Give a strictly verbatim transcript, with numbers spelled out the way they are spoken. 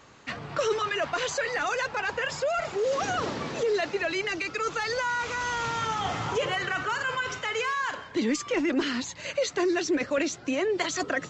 ¿Cómo me lo paso en la ola para hacer surf? ¡Wow! Y en la tirolina que cruza el lago. Y en el rocódromo exterior. Pero es que además están las mejores tiendas, atracciones